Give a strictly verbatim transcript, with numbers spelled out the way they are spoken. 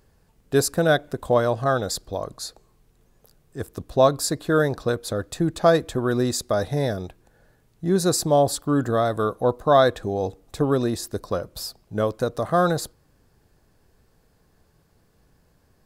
Disconnect the coil harness plugs. If the plug securing clips are too tight to release by hand, use a small screwdriver or pry tool to release the clips. Note that the harness